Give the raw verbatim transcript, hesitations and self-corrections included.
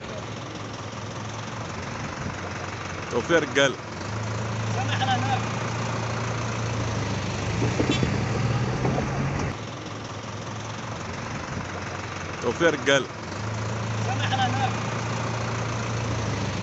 توفيق يا رجاله. سامحنا هناك. توفيق يا رجاله. سامحنا هناك.